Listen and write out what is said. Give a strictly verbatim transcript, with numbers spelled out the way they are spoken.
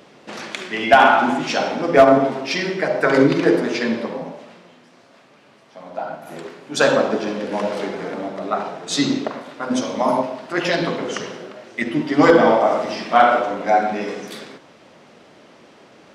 dei dati ufficiali, noi abbiamo avuto circa tremilatrecento morti. Sono tanti. Tu sai quanta gente è morta prima che abbiamo parlato? Sì, quanti sono morti? trecento persone. E tutti noi abbiamo partecipato con grande